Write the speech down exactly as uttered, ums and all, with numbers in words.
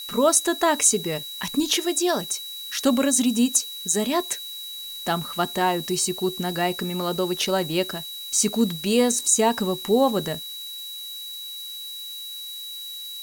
Просто так себе, от нечего делать. Чтобы разрядить заряд. Там хватают и секут нагайками молодого человека, секут без всякого повода.